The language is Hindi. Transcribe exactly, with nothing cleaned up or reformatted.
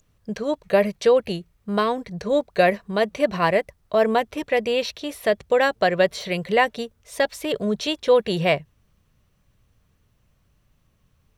धूपगढ़ चोटी माउंट धूपगढ़ मध्य भारत और मध्य प्रदेश की सतपुड़ा पर्वत श्रृंखला की सबसे ऊँची चोटी है।